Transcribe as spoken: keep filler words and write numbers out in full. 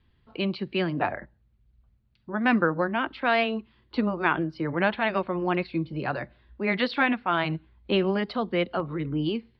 into feeling better. Remember, we're not trying to move mountains here. We're not trying to go from one extreme to the other. We are just trying to find a little bit of relief